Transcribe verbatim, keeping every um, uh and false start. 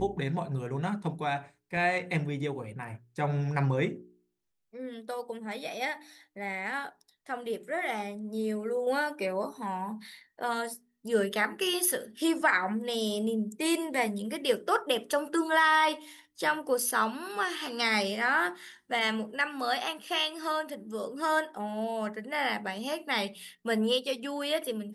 hút đến mọi người luôn á thông qua cái em vê giao quẻ này trong năm mới. Ừ, tôi cũng thấy vậy á, là á, thông điệp rất là nhiều luôn á, kiểu họ ờ, gửi gắm cái sự hy vọng nè, niềm tin và những cái điều tốt đẹp trong tương lai, trong cuộc sống hàng ngày đó, và một năm mới an khang hơn, thịnh vượng hơn. Ồ, tính ra là bài hát này mình nghe cho vui á thì mình